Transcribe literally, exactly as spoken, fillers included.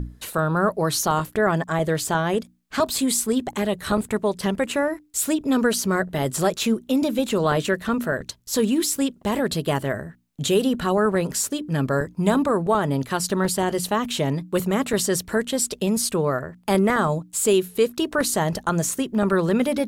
Firmer or softer on either side? Helps you sleep at a comfortable temperature? Sleep Number Smart Beds let you individualize your comfort, so you sleep better together. J D Power ranks Sleep Number number one in customer satisfaction with mattresses purchased in-store. And now, save fifty percent on the Sleep Number Limited